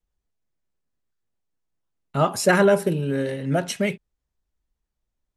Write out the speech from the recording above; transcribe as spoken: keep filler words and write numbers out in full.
اه، سهلة في ال- الماتش ميك.